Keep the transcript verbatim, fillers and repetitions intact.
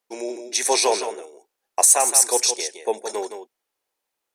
mu dziwożonę, a sam skocznie pomknął